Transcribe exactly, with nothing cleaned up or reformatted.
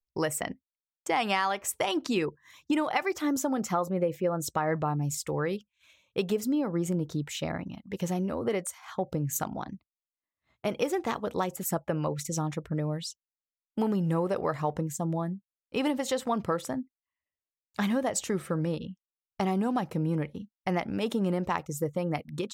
listen. Dang, Alex, thank you. You know, every time someone tells me they feel inspired by my story, it gives me a reason to keep sharing it because I know that it's helping someone. And isn't that what lights us up the most as entrepreneurs? When we know that we're helping someone, even if it's just one person. I know that's true for me, and I know my community, and that making an impact is the thing that gets